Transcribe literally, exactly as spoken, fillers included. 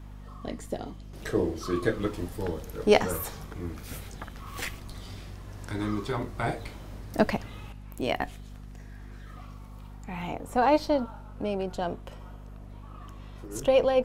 like so. Cool. So you kept looking forward. Yes. Mm. And then the jump back. Okay. Yeah. All right. So I should maybe jump straight leg